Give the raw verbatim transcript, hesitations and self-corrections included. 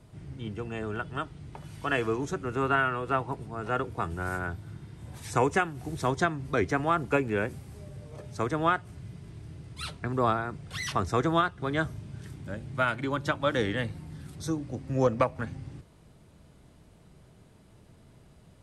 Nhìn trong này nặng lắm. Con này với công suất nó ra nó dao không dao động khoảng là sáu trăm, cũng sáu trăm, bảy trăm oát một kênh rồi đấy. sáu trăm oát. Em đo khoảng sáu trăm oát các bác nhá. Đấy, và cái điều quan trọng bác để này, sự cục nguồn bọc này.